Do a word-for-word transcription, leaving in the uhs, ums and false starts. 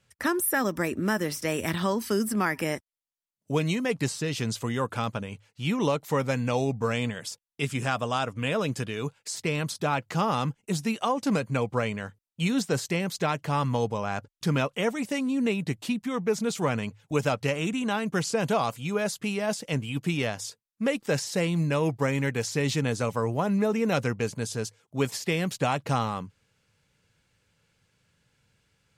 Come celebrate Mother's Day at Whole Foods Market. When you make decisions for your company, you look for the no-brainers. If you have a lot of mailing to do, Stamps dot com is the ultimate no-brainer. Use the Stamps dot com mobile app to mail everything you need to keep your business running with up to eighty-nine percent off U S P S and U P S. Make the same no-brainer decision as over one million other businesses with Stamps dot com.